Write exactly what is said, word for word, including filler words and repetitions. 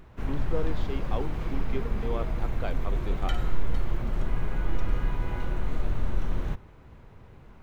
রুজদারের সেই আউট ফুলকে নেওয়ার ধাক্কায় ভারতের হার।